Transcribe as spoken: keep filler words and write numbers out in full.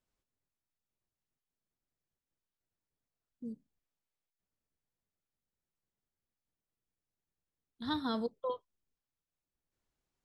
हम्म। हाँ हाँ, वो तो